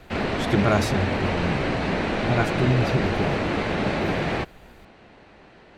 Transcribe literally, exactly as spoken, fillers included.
στην πράσινη. Αλλά αυτό είναι θετικό.